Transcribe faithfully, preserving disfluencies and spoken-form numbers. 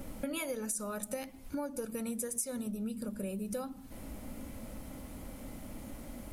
Ironia della sorte, molte organizzazioni di microcredito